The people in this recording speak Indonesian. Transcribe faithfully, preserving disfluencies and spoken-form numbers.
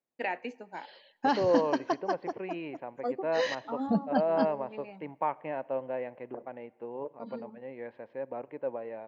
Gratis tuh, Kak? Betul, di situ masih free sampai Oh, itu kita masuk oh, heeh, masuk oke. theme park-nya atau enggak yang kehidupannya itu, apa Mhm. namanya, USS-nya baru kita bayar.